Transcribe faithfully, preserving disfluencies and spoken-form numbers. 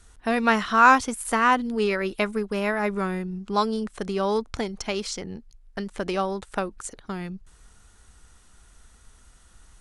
Oh, my heart is sad and weary everywhere I roam, longing for the old plantation and for the old folks at home.